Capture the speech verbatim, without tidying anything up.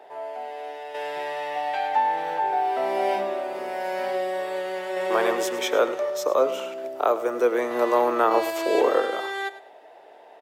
My name is Michel Sar. I've been living alone now for